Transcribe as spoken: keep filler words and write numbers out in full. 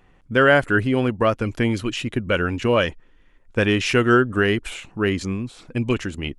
Thereafter he only brought them things which she could better enjoy, that is, sugar, grapes, raisins, and butcher's meat.